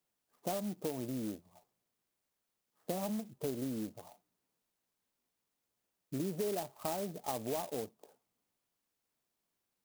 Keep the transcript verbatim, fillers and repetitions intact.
Ferme ton livre. Ferme tes livres. Lisez la phrase à voix haute.